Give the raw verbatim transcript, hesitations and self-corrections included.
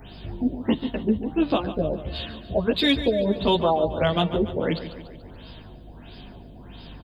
This is a fun club. All the true stories told live at our monthly stories.